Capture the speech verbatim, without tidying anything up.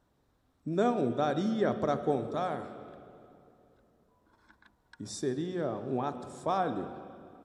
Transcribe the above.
não daria para contar, e seria um ato falho,